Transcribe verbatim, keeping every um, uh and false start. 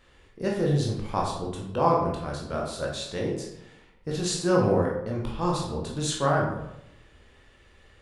If it is impossible to dogmatize about such states, it is still more impossible to describe them.